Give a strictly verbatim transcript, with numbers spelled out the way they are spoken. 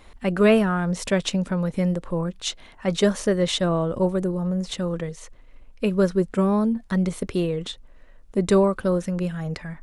A grey arm stretching from within the porch adjusted a shawl over the woman's shoulders. It was withdrawn and disappeared, the door closing behind her.